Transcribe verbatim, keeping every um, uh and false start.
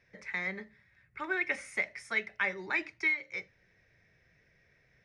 A ten, probably like a six. Like, I liked it. It